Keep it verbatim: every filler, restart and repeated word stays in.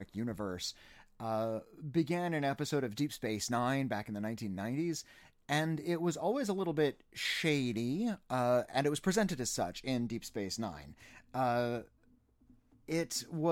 universe uh, began an episode of Deep Space Nine back in the nineteen nineties, and it was always a little bit shady, uh, and it was presented as such in Deep Space Nine. Uh, it was